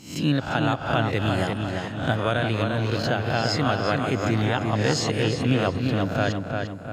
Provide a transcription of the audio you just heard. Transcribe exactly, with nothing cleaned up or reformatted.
alla pandemia wara li għandhom saħħa simad dwar id-dinja għamles il-mija